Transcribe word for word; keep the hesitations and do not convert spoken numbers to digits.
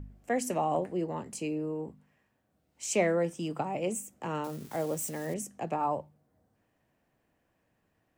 first of all, we want to share with you guys, um, our listeners, about